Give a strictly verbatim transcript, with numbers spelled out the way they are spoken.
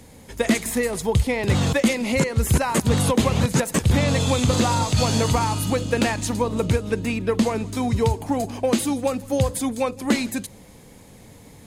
The exhale's volcanic, the inhale is seismic. So brothers just panic when the live one arrives with the natural ability to run through your crew on two one four, two one three to